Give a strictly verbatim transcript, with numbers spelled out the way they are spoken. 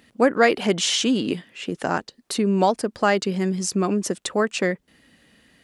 What right had she, she thought, to multiply to him his moments of torture?